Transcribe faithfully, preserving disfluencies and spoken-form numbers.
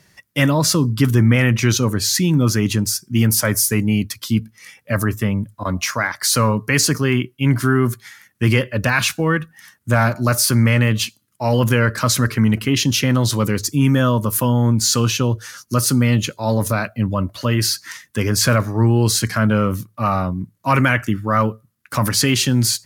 and also give the managers overseeing those agents the insights they need to keep everything on track. So basically, in Groove, they get a dashboard that lets them manage all of their customer communication channels, whether it's email, the phone, social, lets them manage all of that in one place. They can set up rules to kind of um, automatically route conversations